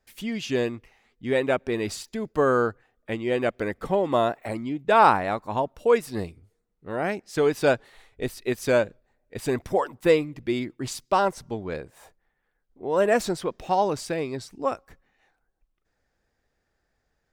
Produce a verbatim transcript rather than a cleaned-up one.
fusion, you end up in a stupor, and you end up in a coma, and you die. Alcohol poisoning. All right? So it's a it's it's a it's an important thing to be responsible with. Well, in essence, what Paul is saying is, look,